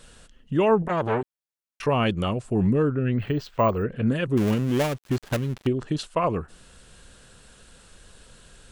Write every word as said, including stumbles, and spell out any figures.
Your brother tried now for murdering his father, and everyone loved his having killed his father.